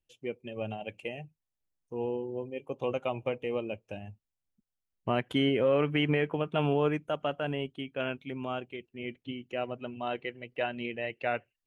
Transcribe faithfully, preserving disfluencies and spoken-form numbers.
भी अपने बना रखे हैं, तो वो मेरे को थोड़ा कंफर्टेबल लगता है। बाकी और भी मेरे को मतलब और इतना पता नहीं कि करंटली मार्केट नीड की क्या, मतलब मार्केट में क्या नीड है, क्या